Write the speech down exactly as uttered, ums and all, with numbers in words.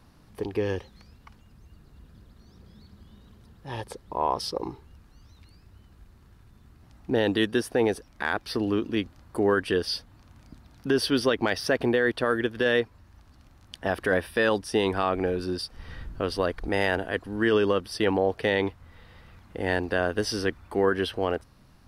Then good. That's awesome. Man, dude, this thing is absolutely gorgeous. This was like my secondary target of the day. After I failed seeing hognoses, I was like, man, I'd really love to see a mole king. And uh, this is a gorgeous one. It's